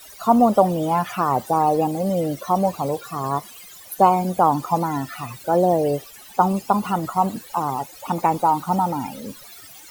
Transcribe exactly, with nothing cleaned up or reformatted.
ข้อมูลตรงนี้ค่ะจะยังไม่มีข้อมูลของลูกค้าแจ้งจองเข้ามาค่ะก็เลยต้องต้องทำข้อเอ่อทำการจองเข้ามาใหม่